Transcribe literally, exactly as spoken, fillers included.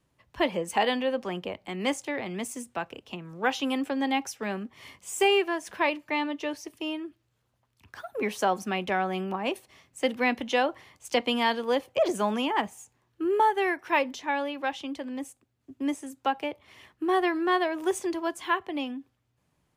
put his head under the blanket, and Mister and Missus Bucket came rushing in from the next room. "Save us!" cried Grandma Josephine. "Calm yourselves, my darling wife," said Grandpa Joe, stepping out of the lift. "It is only us." "Mother!" cried Charlie, rushing to the Miss Missus Bucket. "Mother, Mother, listen to what's happening."